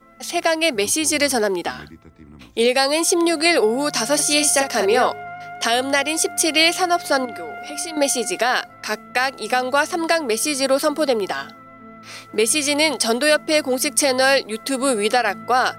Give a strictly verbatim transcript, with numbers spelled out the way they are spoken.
세 강의 메시지를 전합니다. 일 강은 십육 일 오후 다섯 시에 시작하며 다음 날인 십칠 일 산업선교, 핵심 메시지가 각각 이 강과 삼 강 메시지로 선포됩니다. 메시지는 전도협회 공식 채널 유튜브 위다락과